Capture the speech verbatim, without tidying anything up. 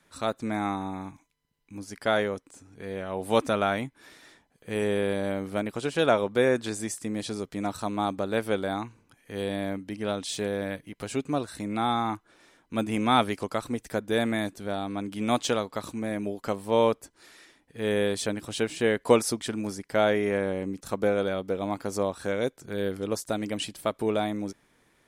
אחת מהמוזיקאיות האהובות עליי, ואני חושב שלהרבה ג'אזיסטים יש איזו פינה חמה בלב אליה, בגלל שהיא פשוט מלחינה מדהימה, והיא כל כך מתקדמת, והמנגינות שלה כל כך מורכבות, שאני חושב שכל סוג של מוזיקאי מתחבר אליה ברמה כזו או אחרת, ולא סתם היא גם שיתפה פעולה עם מוזיקאי.